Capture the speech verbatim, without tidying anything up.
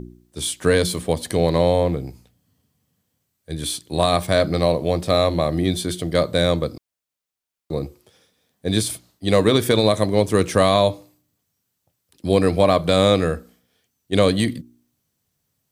the stress of what's going on and and just life happening all at one time. My immune system got down, but and just, you know, really feeling like I'm going through a trial, wondering what I've done, or, you know, you